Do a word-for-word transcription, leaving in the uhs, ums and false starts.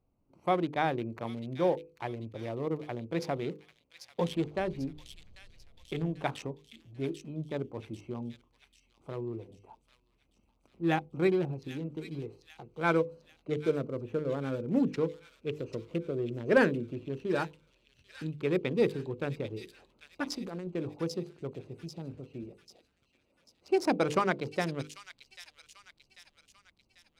fábrica A le encomendó al empleador, a la empresa B, o si está allí en un caso de interposición fraudulenta. La regla es la siguiente, y les aclaro que esto en la profesión lo van a ver mucho, esto es objeto de una gran litigiosidad y que depende de circunstancias de ello. Básicamente los jueces lo que se fijan es lo siguiente. Si esa persona que está en nuestro...